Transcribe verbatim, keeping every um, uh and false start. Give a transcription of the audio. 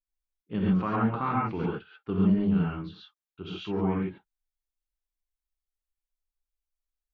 In the final conflict, the Minions destroyed